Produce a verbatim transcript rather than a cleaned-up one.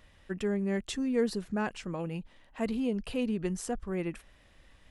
During their two years of matrimony, had he and Katie been separated